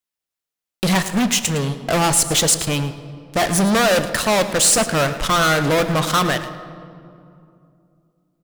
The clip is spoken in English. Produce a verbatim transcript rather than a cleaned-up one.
It hath reached me, O auspicious king, that Zimrid called for succor upon our Lord Mohammed.